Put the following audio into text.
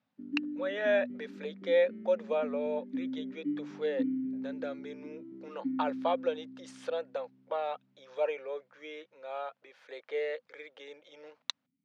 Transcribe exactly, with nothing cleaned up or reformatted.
Moyen befleke Côte d'Ivoire lo rigeju tofue dandamenu kuna alphabla ni tisran dankpa Ivoire lo jue nga befleke rigen inu.